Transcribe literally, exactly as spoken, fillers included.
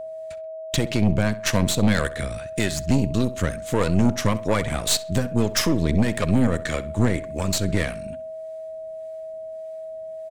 Taking Back Trump's America is the blueprint for a new Trump White House that will truly make America great once again.